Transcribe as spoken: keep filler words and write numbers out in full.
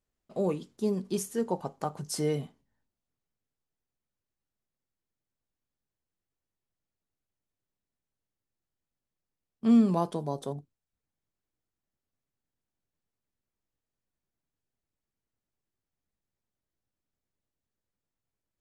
어, 있긴 있을 것 같다. 그치? 응, 맞아, 맞아.